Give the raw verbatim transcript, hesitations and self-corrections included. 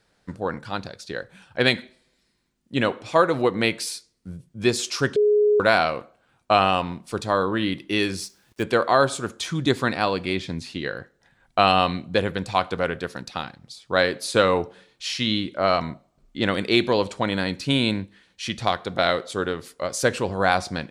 important context here. I think, you know, part of what makes this tricky out um, for Tara Reade is that there are sort of two different allegations here um, that have been talked about at different times, right? So she, um, you know, in April of twenty nineteen, she talked about sort of uh, sexual harassment